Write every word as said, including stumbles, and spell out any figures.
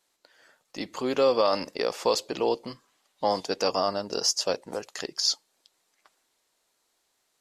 Die Brüder waren Air Force-Piloten und Veteranen des Zweiten Weltkriegs.